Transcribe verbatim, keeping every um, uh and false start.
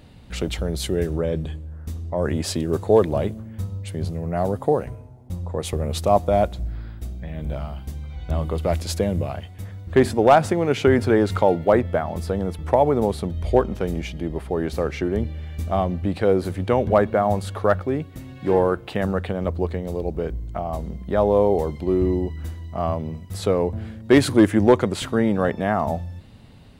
Actually turns to a red R E C record light, which means we're now recording. Of course, we're going to stop that, and uh, now it goes back to standby. Okay, so the last thing I'm going to show you today is called white balancing, and it's probably the most important thing you should do before you start shooting, um, because if you don't white balance correctly, your camera can end up looking a little bit um, yellow or blue. Um, so basically, if you look at the screen right now,